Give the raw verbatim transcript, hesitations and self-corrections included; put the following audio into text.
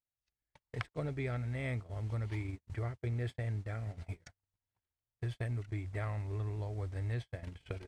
it's going to be on an angle. I'm going to be dropping this end down here. This end will be down a little lower than this end, so that